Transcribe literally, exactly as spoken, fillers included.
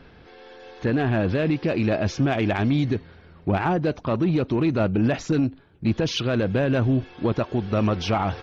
تناهى ذلك إلى أسماع العميد، وعادت قضية رضا بن الحسن لتشغل باله وتقض مضجعه.